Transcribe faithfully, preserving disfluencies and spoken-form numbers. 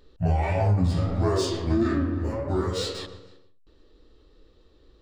My heart is at rest within my breast.